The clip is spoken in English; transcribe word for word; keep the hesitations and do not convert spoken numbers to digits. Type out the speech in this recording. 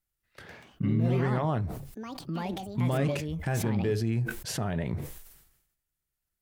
Moving on. Mike, Mike, has, Mike been has been busy signing.